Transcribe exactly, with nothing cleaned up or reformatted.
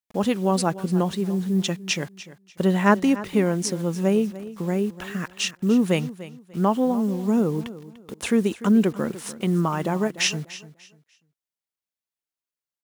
What it was I could not even conjecture, but it had the appearance of a vague grey patch moving, not along the road, but through the undergrowth in my direction.